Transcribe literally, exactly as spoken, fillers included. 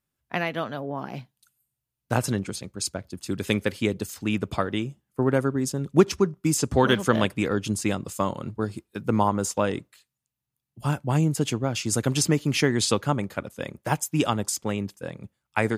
And I don't know why. That's an interesting perspective, too, to think that he had to flee the party for whatever reason, which would be supported from bit. like the urgency on the phone where he, the mom is like, why, why in such a rush? He's like, I'm just making sure you're still coming kind of thing. That's the unexplained thing. Either